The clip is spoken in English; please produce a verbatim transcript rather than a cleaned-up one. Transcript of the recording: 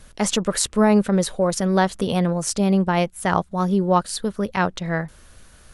Esterbrook sprang from his horse and left the animal standing by itself while he walked swiftly out to her.